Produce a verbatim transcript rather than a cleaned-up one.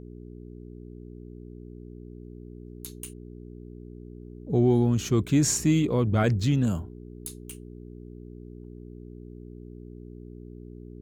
Òwòrùn-ṣòkí sí ọgbà jìnnà.